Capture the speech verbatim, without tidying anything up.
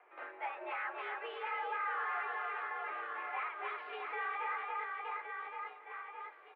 But now we realize that we should not.